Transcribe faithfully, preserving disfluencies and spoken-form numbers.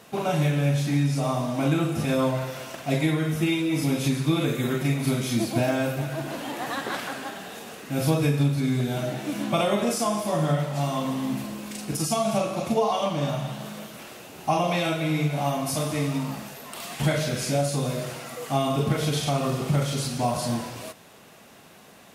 She's um, my little tail. I give her things when she's good, I give her things when she's bad. That's what they do to you, yeah? But I wrote this song for her. Um, it's a song called Kapua Alamea. Alamea means um, something precious, yeah? So like um, the precious child of the precious blossom.